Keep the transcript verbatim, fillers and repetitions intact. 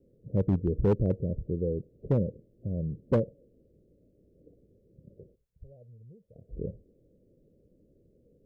Happy to do a full podcast for the clinic. Um, but it allowed me to move faster.